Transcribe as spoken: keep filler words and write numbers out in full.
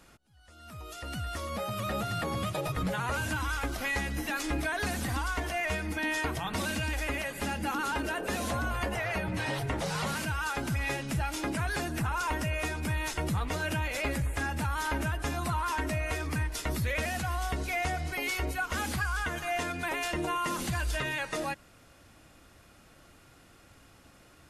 जंगल झाड़े में हम रहे सदा रजवाड़े में, जंगल झाड़े में हम रहे सदा रजवाड़े में, शेरों के बीच अखाड़े में ना कदे